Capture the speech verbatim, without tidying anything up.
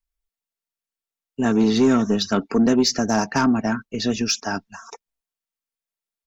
La visió des del punt de vista de la càmera és ajustable.